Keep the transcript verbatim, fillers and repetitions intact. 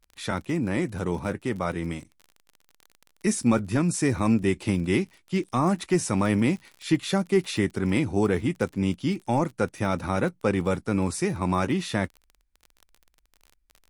क्षा के नए धरोहर के बारे में। इस माध्यम से हम देखेंगे कि आज के समय में शिक्षा के क्षेत्र में हो रही तकनीकी और तथ्याधारक परिवर्तनों से हमारी शैक्षिक